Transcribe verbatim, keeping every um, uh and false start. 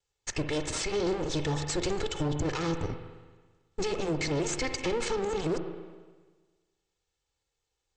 Das Gebiet zählen jedoch zu den bedrohten Arten. Die Euclisted Entomology